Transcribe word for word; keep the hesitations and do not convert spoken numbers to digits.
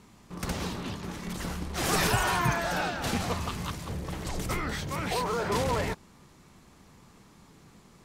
Он разрулный.